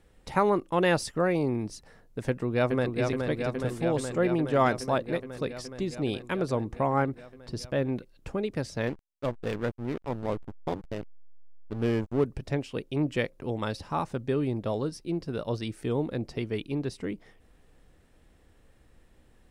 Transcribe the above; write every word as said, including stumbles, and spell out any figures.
talent on our screens. The federal government is expected to force streaming giants like Netflix, Disney, Amazon Prime to spend twenty percent of their revenue on local content. The move would potentially inject almost half a billion dollars into the Aussie film and T V industry,